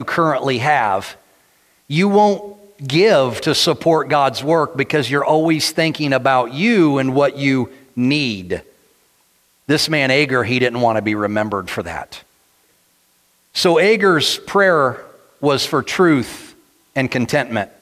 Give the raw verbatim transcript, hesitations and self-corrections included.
you currently have. You won't give to support God's work because you're always thinking about you and what you need. This man Agur, he didn't want to be remembered for that. So Agur's prayer was for truth and contentment.